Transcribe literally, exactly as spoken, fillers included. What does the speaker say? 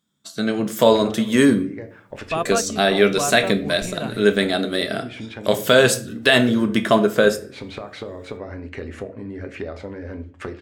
then it would fall onto you, because uh, you're the second best living animator. Or first, then you would become the first.